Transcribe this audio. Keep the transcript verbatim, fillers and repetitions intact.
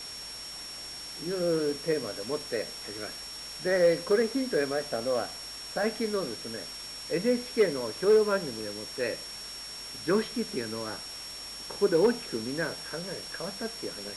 いうテーマでもって書きました。で、これヒントを得ましたのは、最近のですね、エヌエイチケー の教養番組でもって、常識っていうのは、ここで大きくみんな考えが変わったっていう話